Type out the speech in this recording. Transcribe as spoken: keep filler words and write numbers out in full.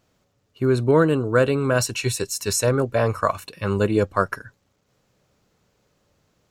He was born in Reading, Massachusetts to Samuel Bancroft and Lydia Parker.